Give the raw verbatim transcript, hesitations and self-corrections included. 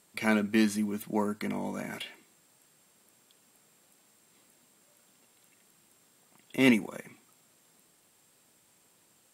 kind of busy with work and all that. Anyway,